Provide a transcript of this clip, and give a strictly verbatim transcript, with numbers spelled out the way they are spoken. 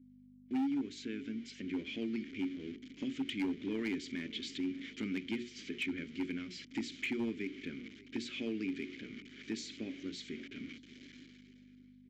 We, your servants and your holy people, offer to your glorious majesty, from the gifts that you have given us, this pure victim, this holy victim, this spotless victim.